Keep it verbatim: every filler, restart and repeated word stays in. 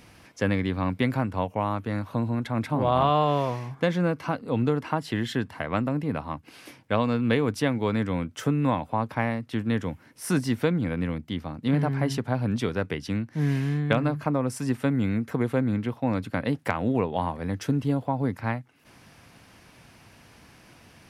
在那个地方边看桃花边哼哼唱唱。哇哦！但是呢，他我们都说他其实是台湾当地的哈，然后呢，没有见过那种春暖花开，就是那种四季分明的那种地方，因为他拍戏拍很久，在北京，嗯，然后呢，看到了四季分明，特别分明之后呢，就感哎感悟了，哇，原来春天花会开。